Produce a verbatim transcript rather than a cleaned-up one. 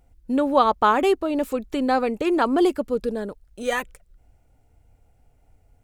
నువ్వు ఆ పాడైపోయిన ఫుడ్ తిన్నావంటే నమ్మలేకపోతున్నాను. యాక్!